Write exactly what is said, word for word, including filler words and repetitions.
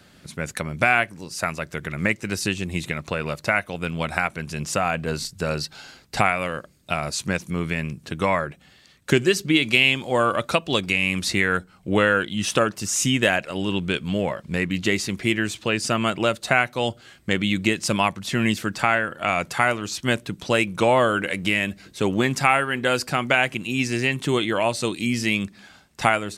Smith coming back. Sounds like they're going to make the decision. He's going to play left tackle. Then what happens inside? Does does Tyler uh, Smith move in to guard? Could this be a game or a couple of games here where you start to see that a little bit more? Maybe Jason Peters plays some at left tackle. Maybe you get some opportunities for Tyler, uh, Tyler Smith to play guard again. So when Tyron does come back and eases into it, you're also easing Tyler